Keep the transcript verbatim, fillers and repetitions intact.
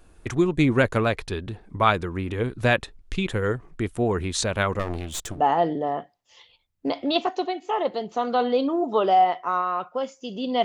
It will be recollected by the reader that Peter, before he set out on his tour... Belle. Mi hai fatto pensare, pensando alle nuvole, a questi dinner